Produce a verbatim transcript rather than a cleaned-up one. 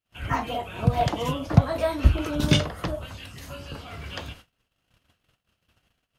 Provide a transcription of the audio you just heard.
I don't know what it means, but I don't know.